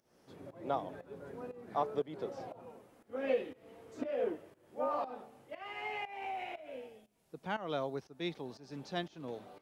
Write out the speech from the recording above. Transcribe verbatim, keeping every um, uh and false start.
Now, after the Beatles. Three, two, one, yay! The parallel with the Beatles is intentional.